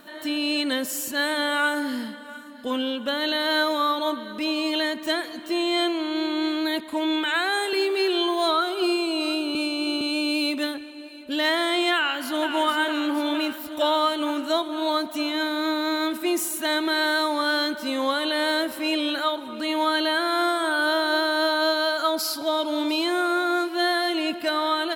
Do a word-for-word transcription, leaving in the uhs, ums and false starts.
تأتين الساعة قل بلى وربي لتأتينكم عالم الغيب لا يعزب عنه مثقال ذرة في السماوات ولا في الأرض ولا أصغر من ذلك ولا